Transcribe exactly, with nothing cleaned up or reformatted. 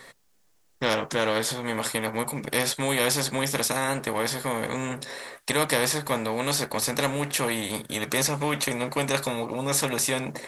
Claro, claro, eso me imagino, es muy, compl- es muy, a veces muy estresante, o a veces como un, creo que a veces cuando uno se concentra mucho y, y le piensas mucho y no encuentras como una solución,